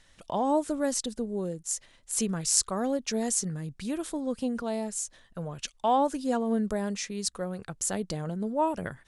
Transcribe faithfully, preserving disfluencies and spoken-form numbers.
all the rest of the woods, see my scarlet dress and my beautiful looking glass, and watch all the yellow and brown trees growing upside down in the water.